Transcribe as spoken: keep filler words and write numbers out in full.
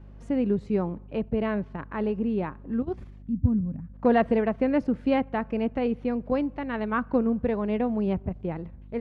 de ilusión, esperanza, alegría, luz y pólvora. Con la celebración de sus fiestas, que en esta edición cuentan además con un pregonero muy especial.